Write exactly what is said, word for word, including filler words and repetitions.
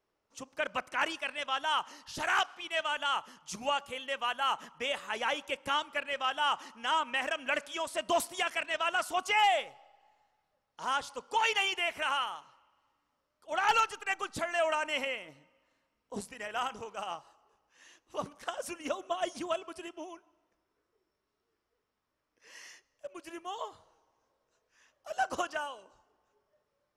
छुपकर बदकारी करने वाला, शराब पीने वाला, जुआ खेलने वाला, बेहयाई के काम करने वाला, ना महरम लड़कियों से दोस्तियां करने वाला, सोचे आज तो कोई नहीं देख रहा, उड़ा लो जितने गुलछड़े उड़ाने हैं। उस दिन ऐलान होगा मुजरिमून, मुजरिमों अलग हो जाओ।